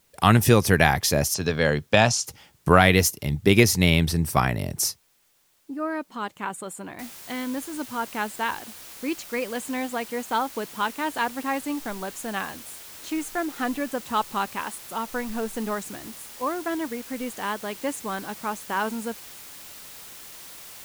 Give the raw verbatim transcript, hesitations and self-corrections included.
unfiltered access to the very best, brightest, and biggest names in finance. You're a podcast listener, and this is a podcast ad. Reach great listeners like yourself with podcast advertising from Libsyn Ads. Choose from hundreds of top podcasts offering host endorsements, or run a reproduced ad like this one across thousands of